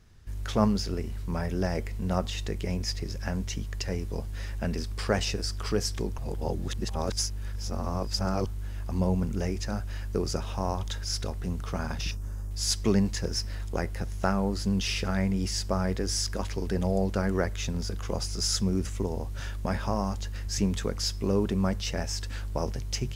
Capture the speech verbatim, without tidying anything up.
Clumsily my leg nudged against his antique table and his precious crystal gold. A moment later there was a heart-stopping crash. Splinters like a thousand shiny spiders scuttled in all directions across the smooth floor. My heart seemed to explode in my chest while the ticking